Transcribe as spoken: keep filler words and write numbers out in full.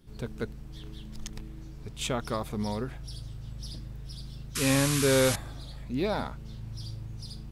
Took the, the chuck off the motor. And, uh, yeah.